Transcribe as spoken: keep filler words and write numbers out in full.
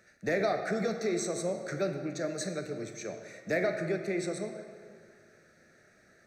내가 그 곁에 있어서 그가 누굴지 한번 생각해 보십시오. 내가 그 곁에 있어서